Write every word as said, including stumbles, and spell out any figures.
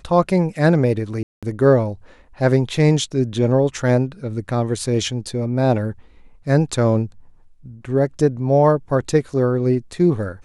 talking animatedly to the girl, having changed the general trend of the conversation to a manner and tone directed more particularly to her.